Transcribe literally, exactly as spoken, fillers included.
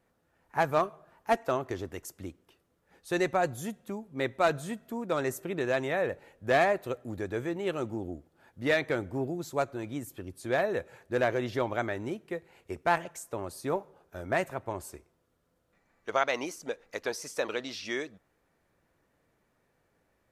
Avant, attends que je t'explique. Ce n'est pas du tout, mais pas du tout dans l'esprit de Daniel d'être ou de devenir un gourou. Bien qu'un gourou soit un guide spirituel de la religion brahmanique et par extension, un maître à penser. Le brahmanisme est un système religieux